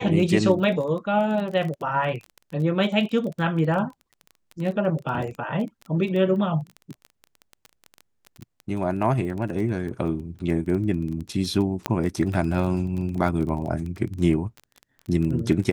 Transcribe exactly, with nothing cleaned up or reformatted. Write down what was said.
Hình như Thì Jisoo trên mấy bữa có ra một bài, hình như mấy tháng trước một năm gì đó, nhớ có ra một bài thì phải, không biết nữa đúng không? nhưng mà anh nói thì em mới để ý là ừ nhìn kiểu nhìn Jisoo có vẻ trưởng thành hơn ba người còn lại kiểu nhiều á, nhìn Ừ. chững chạc